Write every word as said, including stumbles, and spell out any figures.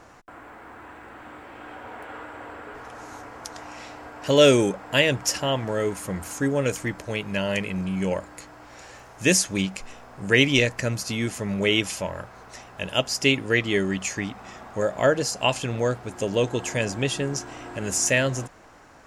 Hello, I am Tom Rowe from Free one oh three point nine in New York. This week, Radia comes to you from Wave Farm, an upstate radio retreat where artists often work with the local transmissions and the sounds of